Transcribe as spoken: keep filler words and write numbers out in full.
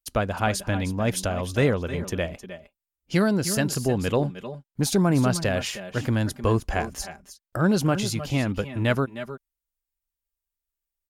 by the high-spending lifestyles they are living today. Here in the sensible middle, Mister Money Mustache recommends both paths. Earn as much as you can, but never